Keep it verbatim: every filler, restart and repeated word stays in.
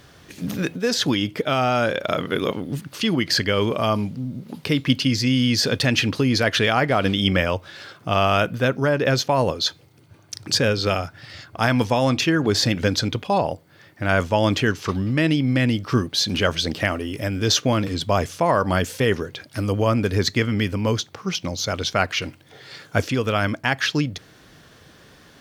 th- this week, uh, a few weeks ago, um, K P T Z's Attention Please, actually, I got an email uh, that read as follows. It says, uh, I am a volunteer with Saint Vincent de Paul, and I have volunteered for many, many groups in Jefferson County, and this one is by far my favorite and the one that has given me the most personal satisfaction. I feel that I am actually